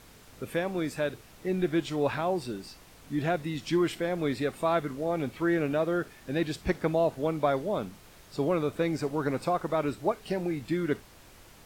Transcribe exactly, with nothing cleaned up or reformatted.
The families had individual houses. You'd have these Jewish families, you have five in one and three in another, and they just pick them off one by one. So one of the things that we're going to talk about is what can we do to